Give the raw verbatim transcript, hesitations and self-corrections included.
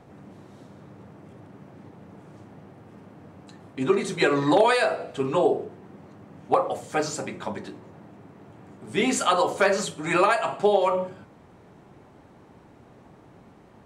You don't need to be a lawyer to know what offences have been committed. These are the offences relied upon